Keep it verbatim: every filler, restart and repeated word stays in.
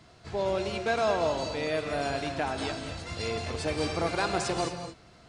Libero per l'Italia e prosegue il programma. Siamo